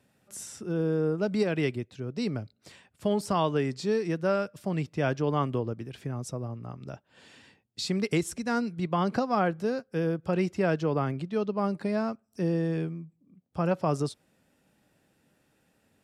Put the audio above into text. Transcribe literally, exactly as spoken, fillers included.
ile bir araya getiriyor değil mi? Fon sağlayıcı ya da fon ihtiyacı olan da olabilir finansal anlamda. Şimdi eskiden bir banka vardı, e, para ihtiyacı olan gidiyordu bankaya, e, para fazlası